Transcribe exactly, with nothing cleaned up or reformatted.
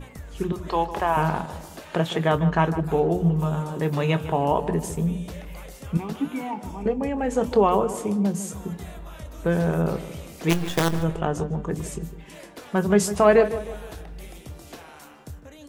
que lutou para para chegar num cargo bom, numa Alemanha pobre, assim. Não de guerra, uma Alemanha mais atual, assim, mas uh, vinte anos atrás, alguma coisa assim. Mas uma história